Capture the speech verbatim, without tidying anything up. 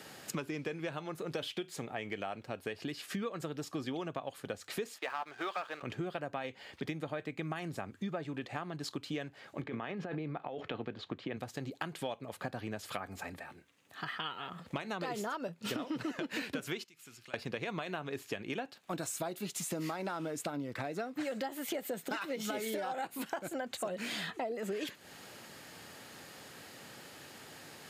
Mal sehen, denn wir haben uns Unterstützung eingeladen tatsächlich für unsere Diskussion, aber auch für das Quiz. Wir haben Hörerinnen und Hörer dabei, mit denen wir heute gemeinsam über Judith Herrmann diskutieren und gemeinsam eben auch darüber diskutieren, was denn die Antworten auf Katharinas Fragen sein werden. Haha. Mein Name Dein ist. Name. Genau. Das Wichtigste ist gleich hinterher. Mein Name ist Jan Ehlert. Und das Zweitwichtigste, mein Name ist Daniel Kaiser. Wie, und das ist jetzt das Drittwichtigste, ja. Oder was? Na toll. Also ich.